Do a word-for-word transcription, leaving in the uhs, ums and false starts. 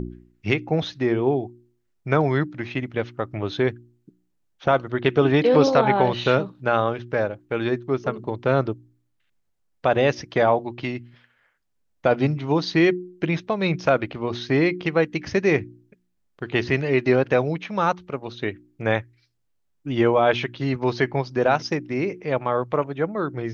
reconsiderou não ir pro Chile pra ficar com você? Sabe? Porque pelo jeito que Eu você não tá me contando. acho. Não, espera. Pelo jeito que você tá me contando, parece que é algo que tá vindo de você, principalmente, sabe? Que você que vai ter que ceder. Porque se- ele deu até um ultimato pra você, né? E eu acho que você considerar ceder é a maior prova de amor, mas